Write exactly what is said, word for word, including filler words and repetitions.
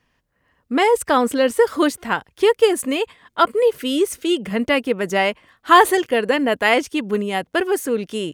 میں اس کاؤنسلر سے خوش تھا کیونکہ اس نے اپنی فیس فی گھنٹہ کے بجائے حاصل کردہ نتائج کی بنیاد پر وصول کی۔